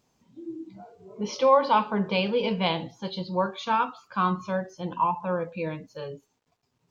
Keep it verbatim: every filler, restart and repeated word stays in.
The stores offer daily events such as workshops, concerts, and author appearances.